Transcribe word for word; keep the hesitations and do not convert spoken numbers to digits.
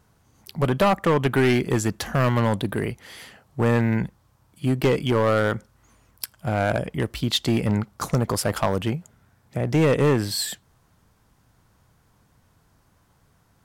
But a doctoral degree is a terminal degree. When you get your uh, your P H D in clinical psychology, the idea is